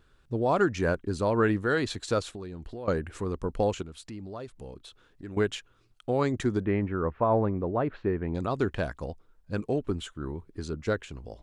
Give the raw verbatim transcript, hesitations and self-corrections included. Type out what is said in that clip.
The water jet is already very successfully employed for the propulsion of steam lifeboats, in which, owing to the danger of fouling the life-saving and other tackle, an open screw is objectionable.